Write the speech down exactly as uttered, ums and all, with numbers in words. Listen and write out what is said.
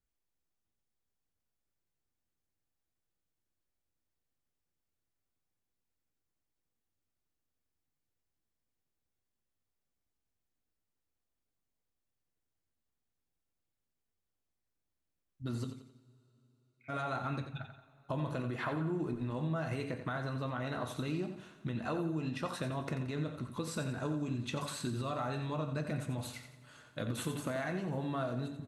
بالظبط. لا لا لا، عندك حق. هم كانوا بيحاولوا ان هم، هي كانت معاها زي نظام عينه اصليه من اول شخص. يعني هو كان جايب لك القصه ان اول شخص ظهر عليه المرض ده كان في مصر، آه، بالصدفه يعني. وهم